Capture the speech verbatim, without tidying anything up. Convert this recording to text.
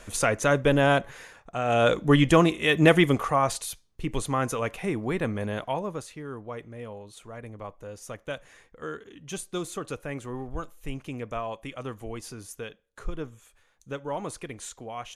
sites I've been at, uh, where you don't, it never even crossed people's minds that like, hey, wait a minute, all of us here are white males writing about this, like that, or just those sorts of things where we weren't thinking about the other voices that could have, that were almost getting squashed